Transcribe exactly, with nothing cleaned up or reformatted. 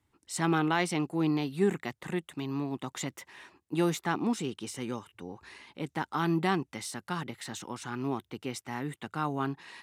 Samanlaisen kuin ne jyrkät rytmin muutokset, joista musiikissa johtuu, että andantessa kahdeksasosa nuotti kestää yhtä kauan